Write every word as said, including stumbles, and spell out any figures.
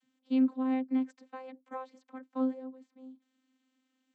He inquired next if I had brought his portfolio with me.